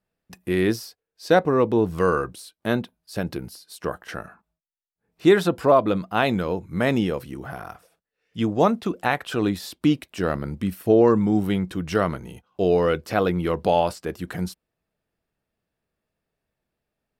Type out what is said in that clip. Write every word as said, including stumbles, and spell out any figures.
is separable verbs and sentence structure. Here's a problem I know many of you have. You want to actually speak German before moving to Germany or telling your boss that you can